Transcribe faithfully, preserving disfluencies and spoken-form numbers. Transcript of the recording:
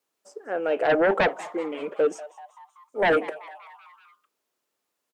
and like I woke up screaming because like